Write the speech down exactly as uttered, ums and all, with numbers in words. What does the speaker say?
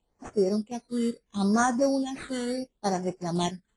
tuvieron que acudir a más de una sede para reclamar